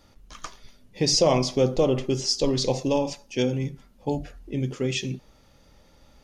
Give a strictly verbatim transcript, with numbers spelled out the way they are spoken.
His songs were dotted with stories of love, journey, hope, immigration.